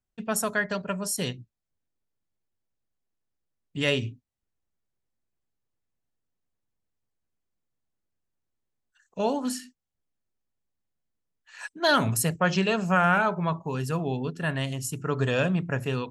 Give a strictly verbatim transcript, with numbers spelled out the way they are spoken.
e passar o cartão para você. E aí? Ou você... Não, você pode levar alguma coisa ou outra, né? Se programe para ver